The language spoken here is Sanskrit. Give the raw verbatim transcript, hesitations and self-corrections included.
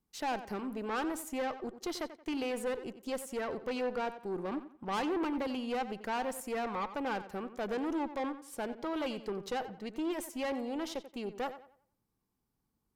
शार्थं विमानस्य उच्चशक्तिलेजर् इत्यस्य उपयोगात् पूर्वं वायुमण्डलीय विकारस्य मापनार्थं तदनुरूपं सन्तोलयितुं च द्वितीयस्य न्यूनशक्तियुत